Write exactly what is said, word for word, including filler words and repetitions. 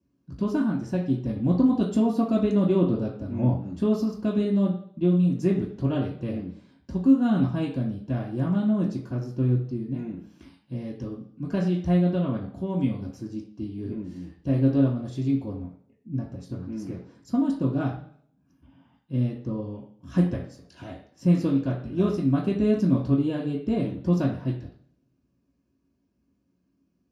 土佐藩ってさっき言ったようにもともと長宗我部の領土だったのを、うんうん、長宗我部の領民全部取られて、うん、徳川の配下にいた山内和豊っていうね、うんえー、と昔大河ドラマの光明が辻っていう大河ドラマの主人公になった人なんですけど、うん、その人が、えー、と入ったんですよ、はい、戦争に勝って、はい、要するに負けたやつのを取り上げて土佐に入った。